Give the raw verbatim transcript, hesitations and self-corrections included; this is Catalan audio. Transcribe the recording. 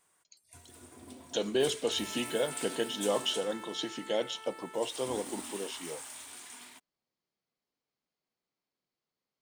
També especifica que aquests llocs seran classificats a proposta de la corporació.